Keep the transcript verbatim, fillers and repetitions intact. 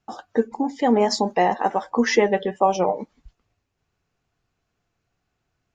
que confirmer à son père avoir couché avec le forgeron.